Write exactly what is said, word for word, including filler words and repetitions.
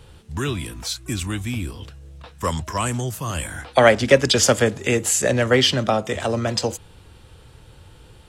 Brilliance is revealed from Primal Fire. All right, you get the gist of it. It's a narration about the elemental